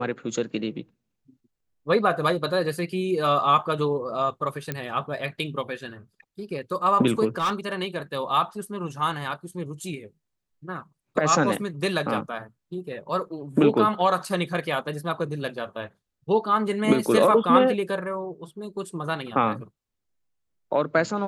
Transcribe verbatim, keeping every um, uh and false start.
हमारे फ्यूचर के लिए भी। वही बात है भाई, पता है जैसे कि अ, आपका जो प्रोफेशन है, आपका एक्टिंग प्रोफेशन है, ठीक है, तो अब आप उसको एक बिल्कुल काम की तरह नहीं करते हो, आपकी उसमें रुझान है, आपकी उसमें रुचि है ना, तो आपका पैशन है। उसमें दिल लग हाँ जाता है, ठीक है, और वो बिल्कुल काम और अच्छा निखर के आता है जिसमें आपका दिल लग जाता है। वो काम जिनमें बिल्कुल। सिर्फ और आप काम उसमें के लिए कर रहे हो उसमें कुछ मजा नहीं आता है हाँ, फिर। और पैशन